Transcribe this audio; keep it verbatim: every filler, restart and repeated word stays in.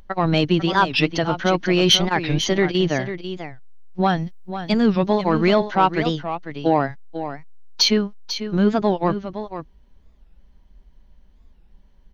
or may be the object of appropriation are considered either one immovable or real property, or two movable or